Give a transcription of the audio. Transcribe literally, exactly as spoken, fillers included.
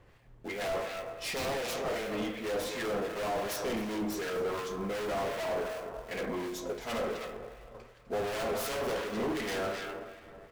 We have challenge running the E P S here on the ground. This thing moves there, there's no doubt about it, and it moves a ton of it. Well, we'll have a subject moving there,